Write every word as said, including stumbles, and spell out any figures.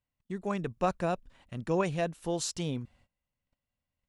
you're going to buck up and go ahead full steam.